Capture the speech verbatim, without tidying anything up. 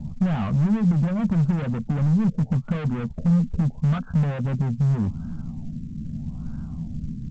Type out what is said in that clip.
Now, you will begin to hear that the unusage of phobias tends to teach much more that is new.